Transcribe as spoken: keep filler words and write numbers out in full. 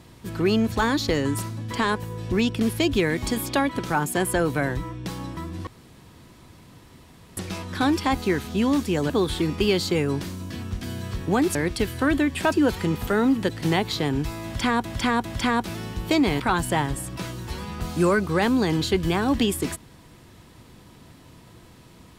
Green flashes. Tap Reconfigure to start the process over. Contact your fuel dealer to troubleshoot the issue. Once to further troubleshoot, you have confirmed the connection. Tap, tap, tap, finish process. Your gremlin should now be successful.